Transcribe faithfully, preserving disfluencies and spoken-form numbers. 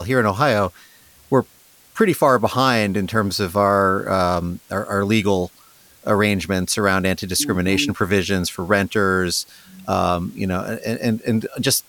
here in Ohio, we're pretty far behind in terms of our um, our, our legal arrangements around anti-discrimination mm-hmm. provisions for renters, um, you know, and, and, and just